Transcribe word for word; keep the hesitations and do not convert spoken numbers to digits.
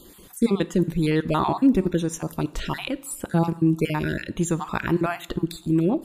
mit Tim Fehlbaum, dem Regisseur von Tides, ähm, der diese Woche anläuft im Kino.